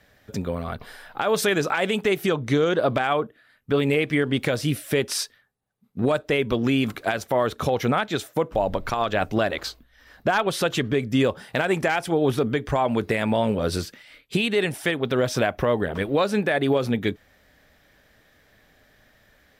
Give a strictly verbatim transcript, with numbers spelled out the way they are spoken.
going on. I will say this. I think they feel good about Billy Napier because he fits what they believe as far as culture, not just football, but college athletics. That was such a big deal. And I think that's what was the big problem with Dan Mullen was, is he didn't fit with the rest of that program. It wasn't that he wasn't a good